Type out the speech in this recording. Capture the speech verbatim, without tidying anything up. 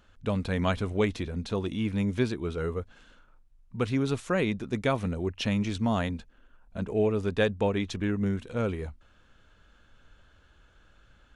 Dante might have waited until the evening visit was over, but he was afraid that the governor would change his mind and order the dead body to be removed earlier.